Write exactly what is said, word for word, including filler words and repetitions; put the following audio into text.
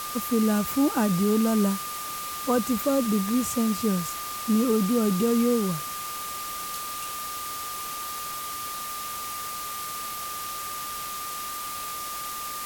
Fìlà fún Àdìó lọ́la, forty-four degrees Celsius ní ojú ọjọ́ yóò wà.